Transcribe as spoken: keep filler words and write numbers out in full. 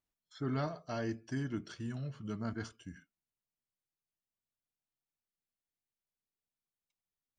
Cela a été le triomphe de ma vertu.